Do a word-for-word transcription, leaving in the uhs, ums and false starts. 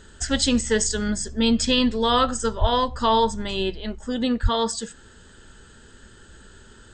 switching systems maintained logs of all calls made, including calls to